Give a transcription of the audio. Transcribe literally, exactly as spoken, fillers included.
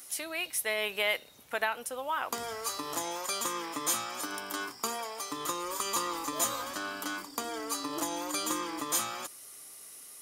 Two weeks, they get put out into the wild.